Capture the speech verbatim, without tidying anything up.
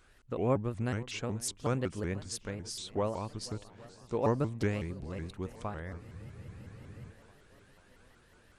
The orb of night shone splendidly into space, while opposite, the orb of day blazed with fire.